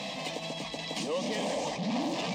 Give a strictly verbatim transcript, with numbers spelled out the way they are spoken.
避ける。